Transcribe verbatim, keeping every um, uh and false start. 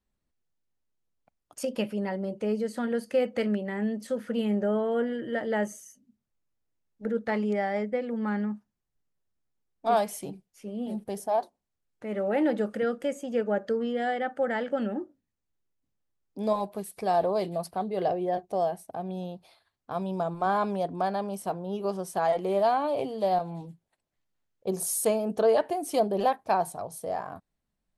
Sí, que finalmente ellos son los que terminan sufriendo la- las brutalidades del humano. Pues Ay, sí. sí, Empezar. pero bueno, yo creo que si llegó a tu vida era por algo, ¿no? No, pues claro, él nos cambió la vida a todas, a mi, a mi mamá, a mi hermana, a mis amigos, o sea, él era el, em, el centro de atención de la casa, o sea.